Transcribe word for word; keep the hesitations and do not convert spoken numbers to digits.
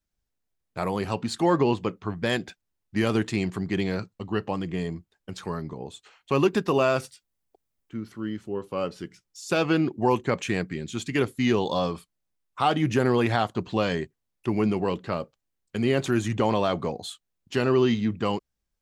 not only help you score goals, but prevent the other team from getting a, a grip on the game and scoring goals. So I looked at the last two, three, four, five, six, seven World Cup champions just to get a feel of how do you generally have to play to win the World Cup? And the answer is you don't allow goals. Generally, you don't